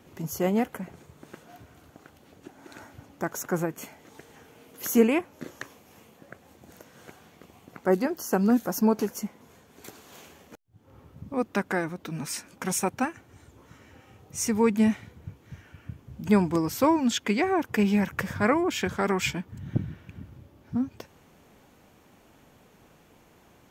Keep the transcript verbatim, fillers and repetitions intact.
пенсионерка, так сказать, в селе. Пойдемте со мной, посмотрите. Вот такая вот у нас красота сегодня. Днем было солнышко, яркое-яркое, хорошее-хорошее. Вот.